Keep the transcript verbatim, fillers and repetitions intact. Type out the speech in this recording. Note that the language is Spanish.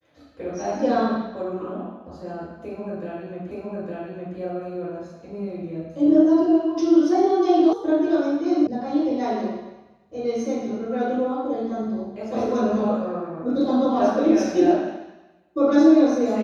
Pero cada que Ya. voy por uno, o sea, tengo que entrar y me tengo que entrar, y me pierdo ahí horas, es mi debilidad. Es verdad que no hay mucho luz. ¿Sabes dónde hay dos? Prácticamente en la calle Pelayo, en el centro, pero claro, tú no vas por ahí tanto. Eso Oye, está bueno, no, por no, tú por tampoco vas, Plaza pero sí, Universidad. por Plaza Universidad.